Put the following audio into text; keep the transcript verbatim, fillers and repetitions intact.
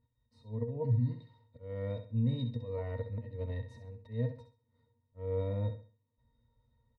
szóró, uh-huh. négy dollár negyvenegy centért.